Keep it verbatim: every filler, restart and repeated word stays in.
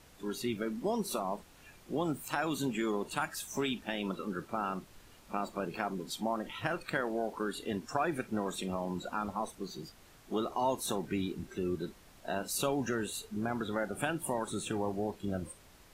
to receive a once-off one thousand euro tax-free payment under a plan passed by the Cabinet this morning. Healthcare workers in private nursing homes and hospices will also be included. Uh, soldiers, members of our defence forces who are working in